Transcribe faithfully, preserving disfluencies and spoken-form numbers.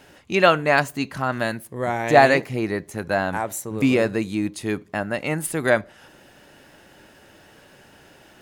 you know, nasty comments right. dedicated to them Absolutely. Via the YouTube and the Instagram.